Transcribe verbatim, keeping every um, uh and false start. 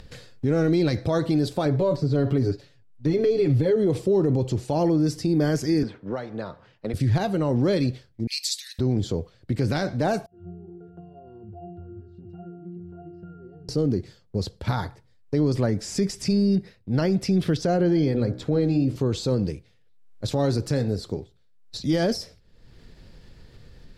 You know what I mean? Like parking is five bucks in certain places. They made it very affordable to follow this team as is right now. And if you haven't already, you need to start doing so, because that that Sunday was packed. I think it was like sixteen, nineteen for Saturday and like twenty for Sunday, as far as attendance goes. So yes,